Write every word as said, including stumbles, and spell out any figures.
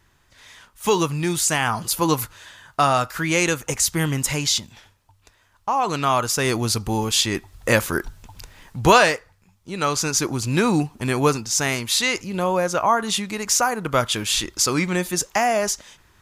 full of new sounds, full of uh, creative experimentation. All in all, to say it was a bullshit effort. But, you know, since it was new and it wasn't the same shit, you know, as an artist, you get excited about your shit. So even if it's ass,